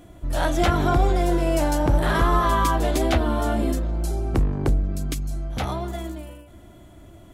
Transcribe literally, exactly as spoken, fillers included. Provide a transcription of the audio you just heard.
'Cause you're holding me up. I really want you.